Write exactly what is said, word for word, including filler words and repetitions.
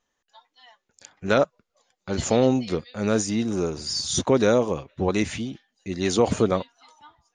Là, elle fonde un asile scolaire pour les filles et les orphelins.